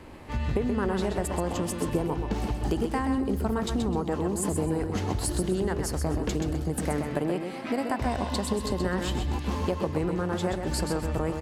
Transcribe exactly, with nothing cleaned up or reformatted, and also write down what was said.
B I M manažer ve společnosti Gemo. Digitálním informačním modelům se věnuje už od studií na Vysokém učení technickém v Brně, kde také občasně přednáší. Jako B I M manažer působil v projektu